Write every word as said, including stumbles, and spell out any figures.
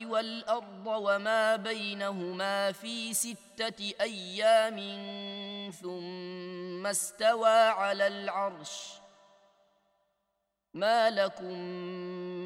والأرض وما بينهما في ستة أيام ثم استوى على العرش ما لكم